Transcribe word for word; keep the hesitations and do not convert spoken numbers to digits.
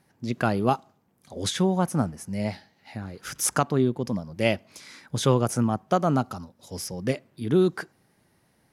次回はお正月なんですね。はい、ふつかということなので、お正月真っ只中の放送でゆるーく